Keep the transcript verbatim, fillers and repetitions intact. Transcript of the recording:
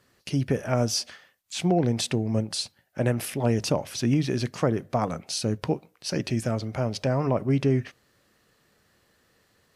keep it as small instalments, and then fly it off. So use it as a credit balance. So put, say, two thousand pounds down like we do.